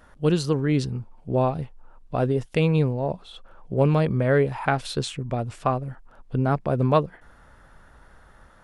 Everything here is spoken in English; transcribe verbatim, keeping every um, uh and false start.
What is the reason why, by the Athenian laws, one might marry a half-sister by the father, but not by the mother?